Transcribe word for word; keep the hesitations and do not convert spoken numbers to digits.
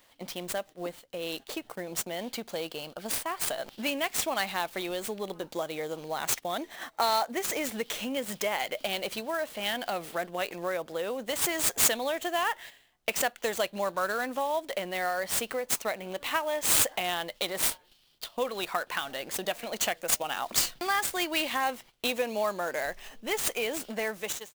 and teams up with a cute groomsman to play a game of assassin. The next one I have for you is a little bit bloodier than the last one. Uh, this is The King is Dead, and if you were a fan of Red, White, and Royal Blue, this is similar to that, except there's like more murder involved, and there are secrets threatening the palace, and it is totally heart-pounding, so definitely check this one out. And lastly, we have even more murder. This is Their Vicious